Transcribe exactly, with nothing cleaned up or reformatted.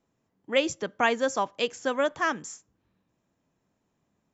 raised the prices of eggs several times.